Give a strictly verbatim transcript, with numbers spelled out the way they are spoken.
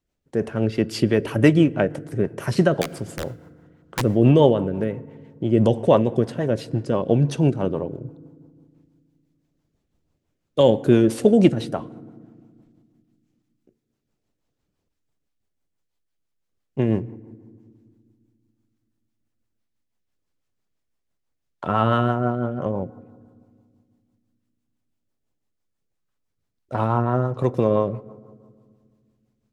그때 당시에 집에 다대기, 아니, 그 다시다가 없었어. 그래서 못 넣어봤는데 이게 넣고 안 넣고의 차이가 진짜 엄청 다르더라고. 어, 그 소고기 다시다. 음. 아, 어. 아, 그렇구나.